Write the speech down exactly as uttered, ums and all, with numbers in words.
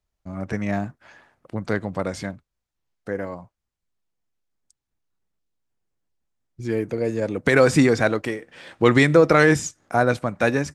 No, no tenía punto de comparación, pero sí, ahí toca hallarlo. Pero sí, o sea, lo que, volviendo otra vez a las pantallas,